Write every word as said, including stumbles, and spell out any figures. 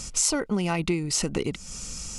"Certainly I do," said the idiot.